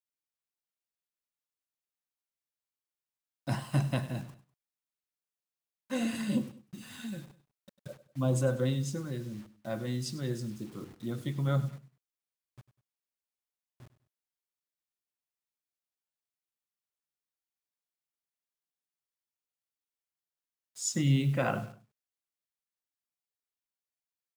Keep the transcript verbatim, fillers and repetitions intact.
Mas é bem isso mesmo. É bem isso mesmo, tipo. E eu fico meio. Sim, cara.